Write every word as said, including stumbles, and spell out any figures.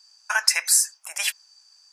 Tipps, die dich